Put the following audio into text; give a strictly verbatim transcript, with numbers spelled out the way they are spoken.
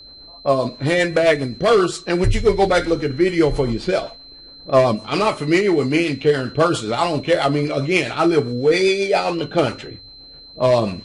um, handbag and purse, and which you can go back and look at the video for yourself. Um, I'm not familiar with men carrying purses. I don't care. I mean, again, I live way out in the country. Um,